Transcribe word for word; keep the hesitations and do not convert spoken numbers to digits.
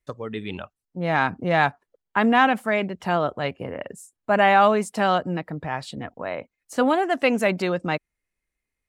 supportive enough. Yeah, yeah. I'm not afraid to tell it like it is, but I always tell it in a compassionate way. So one of the things I do with my